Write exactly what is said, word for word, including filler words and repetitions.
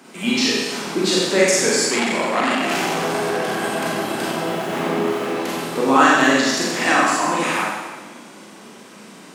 the engine, which affects her speed while running. The lion manages to pounce on behalf